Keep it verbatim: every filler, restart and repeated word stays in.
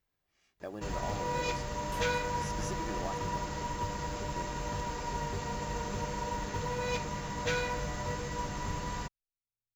That went into all of those, specifically the Washington.